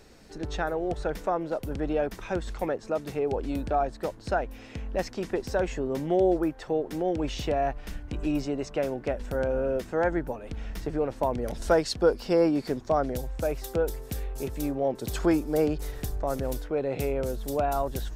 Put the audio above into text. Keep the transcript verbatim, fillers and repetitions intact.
to the channel. Also thumbs up the video, post comments, love to hear what you guys got to say. Let's keep it social. The more we talk, the more we share, the easier this game will get for uh, for everybody. So if you want to find me on Facebook here, you can find me on Facebook. If you want to tweet me, find me on Twitter here as well. Just